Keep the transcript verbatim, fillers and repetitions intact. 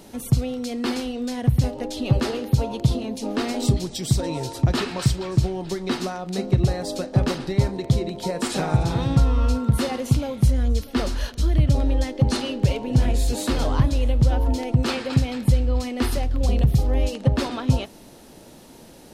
And scream your name, matter of fact, I can't wait for your candy rain. So what you saying? I get my swerve on, bring it live, make it last forever. Damn, the kitty cat's tired. Mmm, daddy, slow down your flow. Put it on me like a G, baby, nice and slow. I need a roughneck nigga, Mandingo, and a sack who ain't afraid to pull my hand.